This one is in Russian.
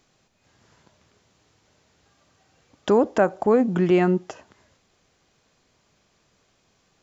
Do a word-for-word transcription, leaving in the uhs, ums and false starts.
кто такой глент